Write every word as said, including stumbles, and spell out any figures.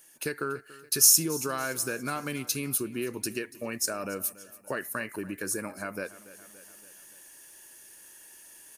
kicker to seal drives that not many teams would be able to get points out of, quite frankly, because they don't have that